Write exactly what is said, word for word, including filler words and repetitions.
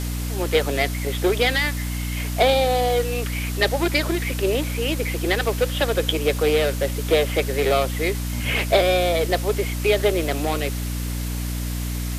ότι έχουν έρθει Χριστούγεννα. Ε, να πούμε ότι έχουν ξεκινήσει ήδη, ξεκινάνε από αυτό το Σαββατοκύριακο οι εορταστικές εκδηλώσεις. Ε, να πούμε ότι η εισιτήρια δεν είναι μόνο